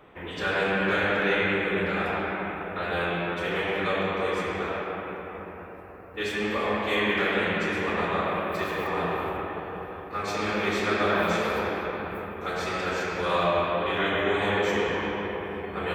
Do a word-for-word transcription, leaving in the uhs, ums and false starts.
기자는 유다인들의 임금이다 라는 제명표가 붙어 있습니다. 예수님과 함께 유다인 제수하나가 제수하나 당신은 메시아가 아니시고 당신 자신과 우리를 구원해 오시고 하며